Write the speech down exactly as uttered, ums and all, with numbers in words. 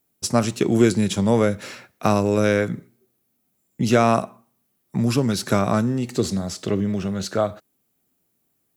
snažíte uviesť niečo nové, ale ja mužom es ká, ani nikto z nás, kto robí mužom es ká,